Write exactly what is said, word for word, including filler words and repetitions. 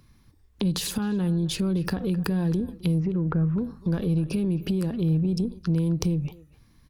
Ekifaananyi kyoleka eggaali enzirugavu nga eriko emipiira ebiri n'entebe.